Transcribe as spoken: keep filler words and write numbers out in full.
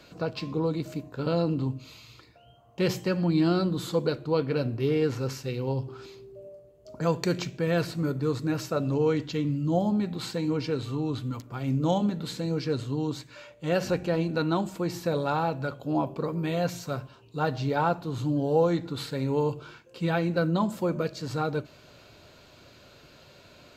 está te glorificando, testemunhando sobre a tua grandeza, Senhor. É o que eu te peço, meu Deus, nessa noite, em nome do Senhor Jesus, meu Pai, em nome do Senhor Jesus, essa que ainda não foi selada com a promessa lá de Atos um, oito, Senhor, que ainda não foi batizada